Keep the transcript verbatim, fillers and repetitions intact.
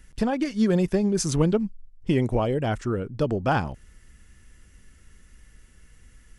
"Can I get you anything, Missus Wyndham?" he inquired after a double bow.